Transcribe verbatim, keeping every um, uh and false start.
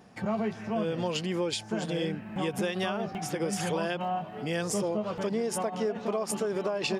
możliwość później jedzenia. Z tego jest chleb, mięso. To nie jest takie proste, wydaje się,